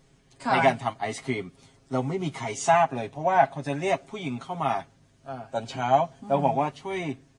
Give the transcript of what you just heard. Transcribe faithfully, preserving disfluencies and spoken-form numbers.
ในการทำไอศครีมเราไม่มีใครทราบเลยเพราะว่าเขาจะเรียกผู้หญิงเข้ามาตอนเช้าเราบอกว่าช่วย